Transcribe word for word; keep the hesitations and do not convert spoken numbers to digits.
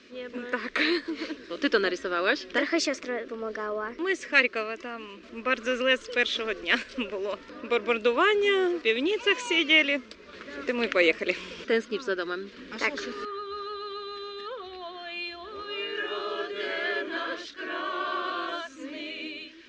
Tak. To ty to narysowałaś? Trochę siostra pomagała. Ми з Харкова, там bardzo зле з першого дня було. Бомбардування, в півницях сиділи, і ми поїхали. Tęsknisz za domem? Tak.